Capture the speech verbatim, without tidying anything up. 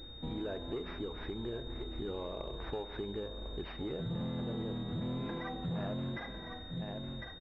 You like this, your finger, your forefinger is here, and then you have half, half,